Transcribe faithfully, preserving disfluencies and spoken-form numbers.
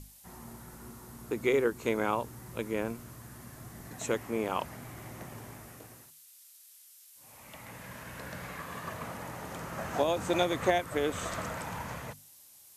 The gator came out again to check me out. Well, it's another catfish.